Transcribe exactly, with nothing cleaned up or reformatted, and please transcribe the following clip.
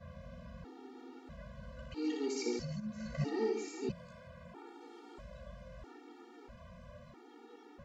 Первый сет. Второй сет.